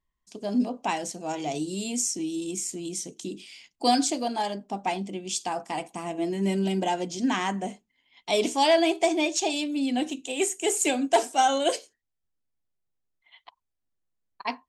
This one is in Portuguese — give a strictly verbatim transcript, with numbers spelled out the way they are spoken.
explicando pro meu pai, você vai olhar isso, isso, isso aqui. Quando chegou na hora do papai entrevistar o cara que tava vendendo, ele não lembrava de nada. Aí ele falou, olha na internet aí, menina, o que que é isso que esse homem tá falando?